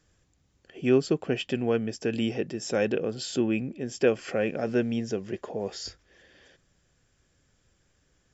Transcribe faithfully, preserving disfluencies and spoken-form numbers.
he also questioned why Mister lee had decided on suing instead of trying other means of recourse